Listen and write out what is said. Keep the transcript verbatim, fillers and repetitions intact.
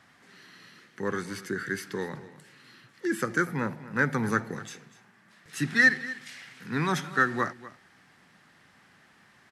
по Рождестве Христова. И, соответственно, на этом закончим. Теперь немножко как бы